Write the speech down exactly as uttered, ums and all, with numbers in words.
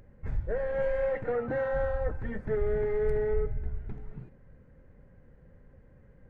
Et qu'on a sucé.